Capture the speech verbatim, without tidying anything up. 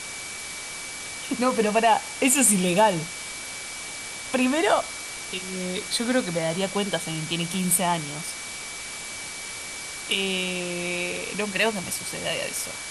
No, pero para, eso es ilegal. Primero, eh, yo creo que me daría cuenta si alguien tiene quince años. Eh, no creo que me suceda eso.